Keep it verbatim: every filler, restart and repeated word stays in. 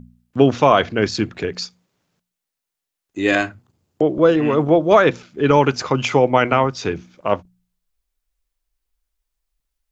Rule five, no super kicks. Yeah. What, wait, mm. what, what if, in order to control my narrative, I've